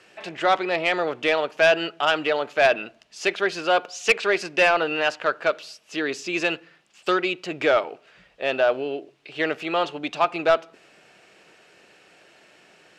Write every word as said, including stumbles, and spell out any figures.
To Dropping the Hammer with Daniel McFadden. I'm Daniel McFadden. Six races up, six races down in the NASCAR Cup Series season, thirty to go. And uh, we'll here in a few months we'll be talking about